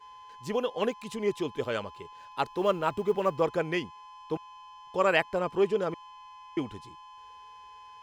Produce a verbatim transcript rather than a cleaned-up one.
জীবনে অনেক কিছু নিয়ে চলতে হয় আমাকে, আর তোমার নাটুকেপনার দরকার নেই। তোমার করার একটানা প্রয়োজনে আমি উঠেছি।